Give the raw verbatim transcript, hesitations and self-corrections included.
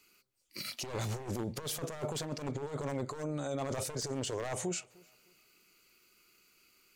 Κύριε Λαβρίδου, πρόσφατα ακούσαμε τον Υπουργό Οικονομικών να μεταφέρει σε δημοσιογράφους